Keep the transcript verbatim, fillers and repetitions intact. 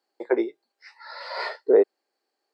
खड़ी है। तो